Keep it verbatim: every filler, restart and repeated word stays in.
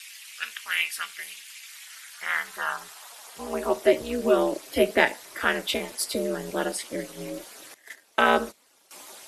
and playing something. And um, we hope that you will take that kind of chance too and let us hear you. Um,